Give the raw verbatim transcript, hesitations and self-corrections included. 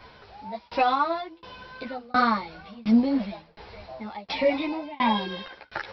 The frog is alive. He's moving. Now I turn him around.